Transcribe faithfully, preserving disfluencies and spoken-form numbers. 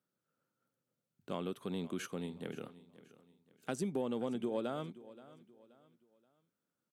دانلود کنین، گوش کنین، نمیدونم. از این بانوان دو عالم